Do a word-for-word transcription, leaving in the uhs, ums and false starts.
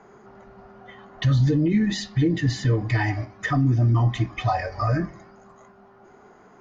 Does the new Splinter Cell game come with a multiplayer mode?